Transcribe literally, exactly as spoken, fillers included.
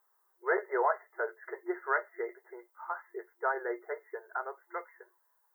Radioisotopes can differentiate between passive dilatation and obstruction.